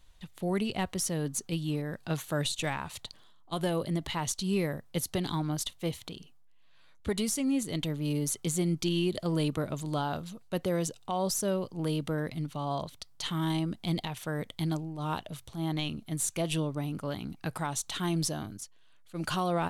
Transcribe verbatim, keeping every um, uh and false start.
forty episodes a year of First Draft, although in the past year, it's been almost fifty. Producing these interviews is indeed a labor of love, but there is also labor involved, time and effort, and a lot of planning and schedule wrangling across time zones, from Colorado